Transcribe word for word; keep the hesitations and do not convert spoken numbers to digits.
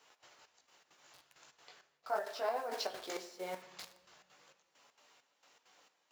карачаево черкесия